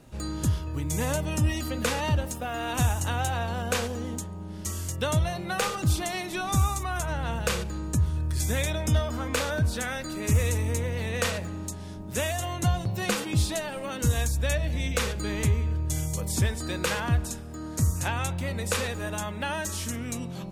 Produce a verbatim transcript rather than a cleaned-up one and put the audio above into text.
We never even had a fight. Don't let no one change your mind, 'cause they don't know how much I care. They don't know the things we share unless they're here, babe. But since they're not, how can they say that I'm not true?